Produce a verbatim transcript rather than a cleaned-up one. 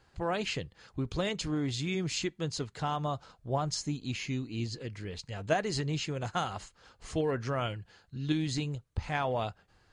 operation. We plan to resume shipments of Kama once the issue is addressed. Now, that is an issue and a half for a drone, losing power